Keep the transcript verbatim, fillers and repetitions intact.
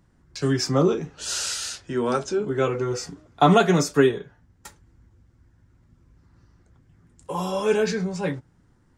Should we smell it? You want to? We gotta do a sm- I'm not gonna spray it. Oh, it actually smells like